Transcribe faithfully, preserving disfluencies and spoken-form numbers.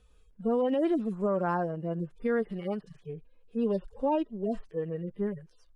Though a native of Rhode Island and of Puritan ancestry, he was quite Western in appearance.